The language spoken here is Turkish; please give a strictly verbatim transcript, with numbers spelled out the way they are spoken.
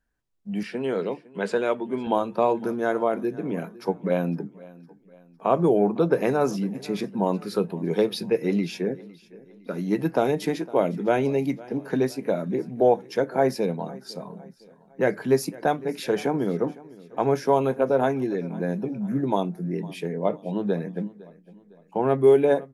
Düşünüyorum. Mesela bugün mantı aldığım yer var dedim ya, çok beğendim. Abi orada da en az yedi çeşit mantı satılıyor. Hepsi de el işi. Ya yedi tane çeşit vardı. Ben yine gittim klasik abi bohça Kayseri mantısı aldım. Ya klasikten pek şaşamıyorum. Ama şu ana kadar hangilerini denedim? Gül mantı diye bir şey var. Onu denedim. Sonra böyle